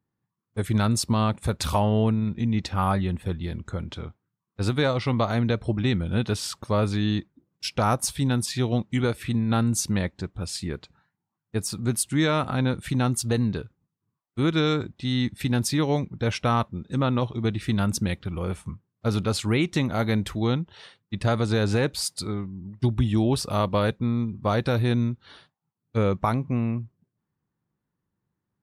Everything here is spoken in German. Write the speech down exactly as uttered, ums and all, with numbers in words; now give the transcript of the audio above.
der Finanzmarkt Vertrauen in Italien verlieren könnte. Da sind wir ja auch schon bei einem der Probleme, ne? Dass quasi Staatsfinanzierung über Finanzmärkte passiert. Jetzt willst du ja eine Finanzwende. Würde die Finanzierung der Staaten immer noch über die Finanzmärkte laufen? Also dass Ratingagenturen, die teilweise ja selbst äh, dubios arbeiten, weiterhin äh, Banken